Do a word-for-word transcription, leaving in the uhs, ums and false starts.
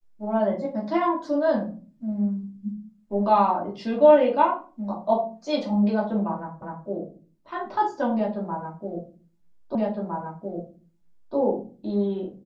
뭐라 해야 되지? 베테랑투는 음, 뭔가 줄거리가 뭔가 억지 전개가 좀 많았고, 판타지 전개가 좀 많았고, 또 좀 많았고, 또 이